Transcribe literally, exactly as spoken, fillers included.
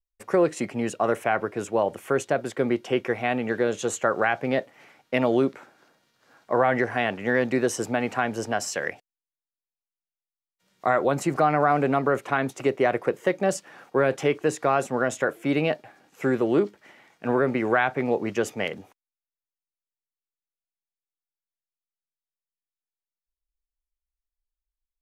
acrylics, you can use other fabric as well. The first step is going to be take your hand and you're going to just start wrapping it in a loop around your hand. And you're going to do this as many times as necessary. All right, once you've gone around a number of times to get the adequate thickness, we're going to take this gauze and we're going to start feeding it through the loop, and we're going to be wrapping what we just made.